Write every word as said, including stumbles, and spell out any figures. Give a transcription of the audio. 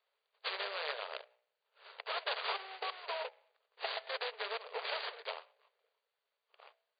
진행하여야 해요. 그런데 한 번도 실제된 적은 없었습니다.